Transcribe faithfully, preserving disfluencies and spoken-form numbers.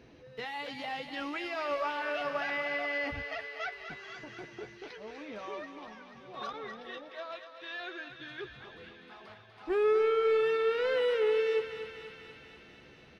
Yeah, yeah, you real right away. Oh, we are. Oh, God damn it, dude.